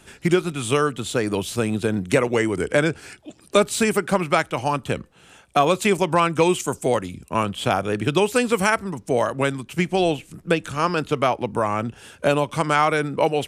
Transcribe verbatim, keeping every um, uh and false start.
He doesn't deserve to say those things and get away with it. And it, let's see if it comes back to haunt him. Uh, let's see if LeBron goes for forty on Saturday, because those things have happened before when people make comments about LeBron and they'll come out and almost